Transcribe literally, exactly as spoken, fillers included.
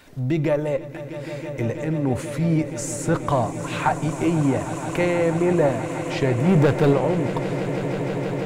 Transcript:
بجلاء، إلى أنه في ثقة حقيقية كاملة شديدة العمق